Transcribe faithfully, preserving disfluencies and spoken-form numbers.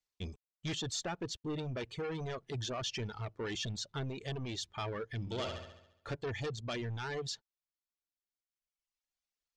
You should stop its bleeding by carrying out exhaustion operations on the enemy's power and blood. Cut their heads by your knives.